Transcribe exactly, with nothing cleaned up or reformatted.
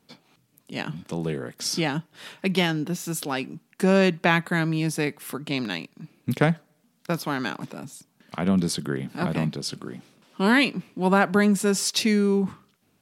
Yeah. The lyrics. Yeah. Again, this is like good background music for game night. Okay. That's where I'm at with this. I don't disagree. Okay. I don't disagree. All right. Well, that brings us to